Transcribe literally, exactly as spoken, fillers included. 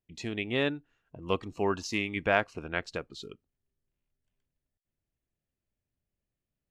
tuning in, and looking forward to seeing you back for the next episode.